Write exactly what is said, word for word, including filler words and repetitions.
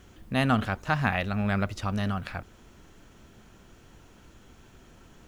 แน่นอนครับถ้าหายโรงแรมรับผิดชอบแน่นอนครับ